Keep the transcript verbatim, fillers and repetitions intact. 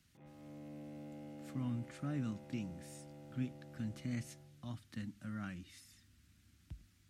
From trivial things, great contests often arise.